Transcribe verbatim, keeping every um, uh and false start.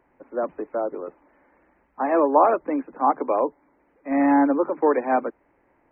This is absolutely fabulous. I have a lot of things to talk about, and I'm looking forward to having